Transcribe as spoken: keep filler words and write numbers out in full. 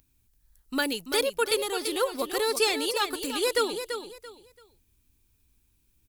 మనిద్దరి పుట్టినరోజులు ఒకరోజే అని నాకు తెలియదు.